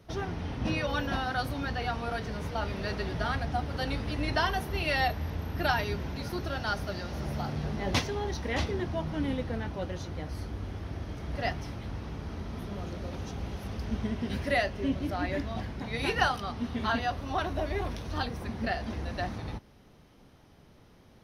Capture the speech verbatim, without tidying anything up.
I on razume da ja moj rođendan slavim nedelju dana, tako da ni danas nije kraj i sutra nastavljamo sa slavljom. E, li se voliš kreativne poklone ili kad neko odreši kesu? Kreativne. Može da odreši kesu. I kreativno zajedno. Je idealno, ali ako moram da vidim, šalim se kreativne, definitivno.